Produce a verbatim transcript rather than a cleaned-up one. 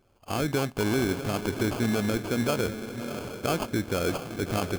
I don't believe competition makes them better. That's because the competition